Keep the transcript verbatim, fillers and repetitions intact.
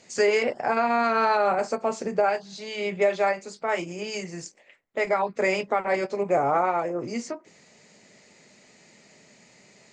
ser a essa facilidade de viajar entre os países, pegar um trem, parar em outro lugar, eu isso